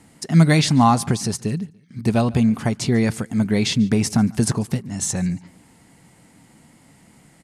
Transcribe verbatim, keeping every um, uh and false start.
Immigration laws persisted, developing criteria for immigration based on physical fitness and